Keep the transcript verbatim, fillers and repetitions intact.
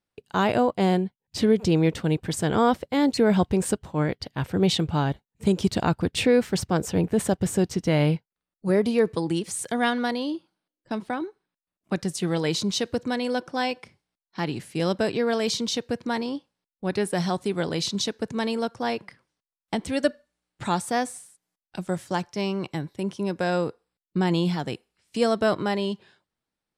I O N to redeem your twenty percent off, and you are helping support Affirmation Pod. Thank you to AquaTrue for sponsoring this episode today. Where do your beliefs around money come from? What does your relationship with money look like? How do you feel about your relationship with money? What does a healthy relationship with money look like? And through the process of reflecting and thinking about money, how they feel about money,